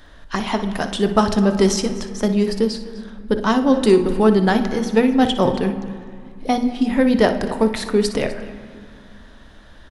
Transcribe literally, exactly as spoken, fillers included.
"I haven't got to the bottom of this yet," said Eustace, "but I will do before the night is very much older." And he hurried up the corkscrew stair.